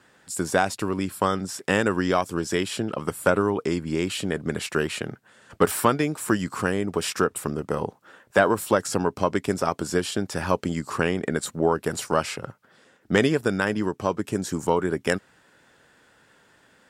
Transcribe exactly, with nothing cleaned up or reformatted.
disaster relief funds, and a reauthorization of the Federal Aviation Administration. But funding for Ukraine was stripped from the bill. That reflects some Republicans' opposition to helping Ukraine in its war against Russia. Many of the ninety Republicans who voted against